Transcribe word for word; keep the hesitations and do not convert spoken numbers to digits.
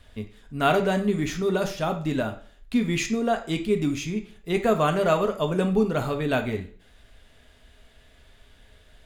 नारदांनी विष्णूला शाप दिला की विष्णूला एके दिवशी एका वानरावर अवलंबून राहावे लागेल.